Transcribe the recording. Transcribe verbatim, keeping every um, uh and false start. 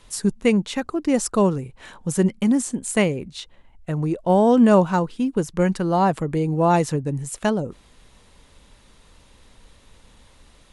who think Cecco d'Ascoli was an innocent sage, and we all know how he was burnt alive for being wiser than his fellows.